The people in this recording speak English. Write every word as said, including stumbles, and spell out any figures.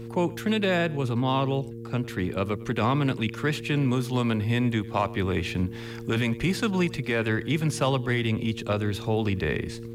Quote, Trinidad was a model country of a predominantly Christian, Muslim, and Hindu population living peaceably together, even celebrating each other's holy days.